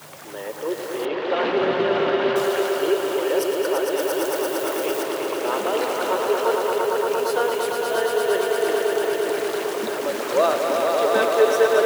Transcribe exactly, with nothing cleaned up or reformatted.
मैं तो देखता ही रह गया। एक वयस्क खाते नाबालिग खाते पर कई सारी शिक्षाएं मिल रही थी। हुआ कि मैं फिर से